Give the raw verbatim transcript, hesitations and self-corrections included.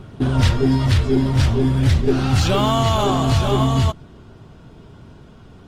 Can.